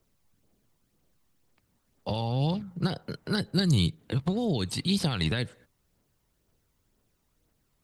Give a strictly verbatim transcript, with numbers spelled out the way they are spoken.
哦，那那那你，不过我印象里在